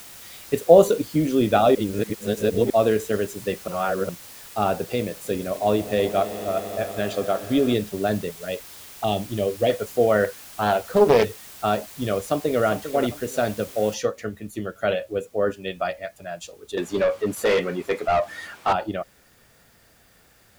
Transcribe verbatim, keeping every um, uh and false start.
It's also hugely valuable because there will be other services they put on iRhythm, uh, the payments. So, you know, Alipay got, uh, Financial got really into lending, right? Um, you know, right before uh, COVID, uh, you know, something around twenty percent of all short-term consumer credit was originated by Ant Financial, which is, you know, insane when you think about, uh, you know,